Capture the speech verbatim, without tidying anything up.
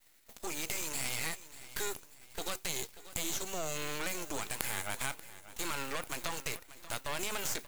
พูดอย่างนี้ได้ยังไงฮะคือปกติไอ้ชั่วโมงเร่งด่วนต่างหากนะครับที่มันรถมันต้องติดแต่ตอนนี้มันสิบ